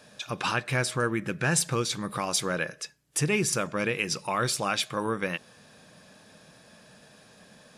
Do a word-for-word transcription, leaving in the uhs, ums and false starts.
a podcast where I read the best posts from across Reddit. Today's subreddit is r slash pro revenge.